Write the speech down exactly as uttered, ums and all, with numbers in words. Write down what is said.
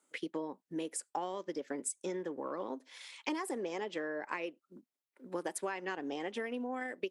people makes all the difference in the world. And as a manager, I, well, that's why I'm not a manager anymore,